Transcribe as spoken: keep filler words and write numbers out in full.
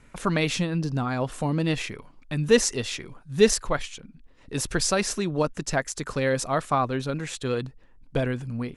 Affirmation and denial form an issue, and this issue, this question, is precisely what the text declares our fathers understood better than we.